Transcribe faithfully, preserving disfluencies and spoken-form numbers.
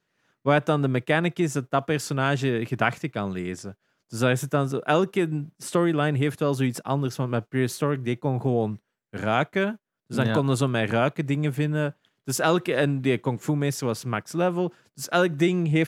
Waaruit dan de mechanic is dat dat personage gedachten kan lezen. Dus daar zit dan zo... Elke storyline heeft wel zoiets anders. Want met Prehistoric, die kon gewoon ruiken. Dus dan ja. konden ze met ruiken dingen vinden. Dus elke... En die Kung Fu meester was max level. Dus elk ding heeft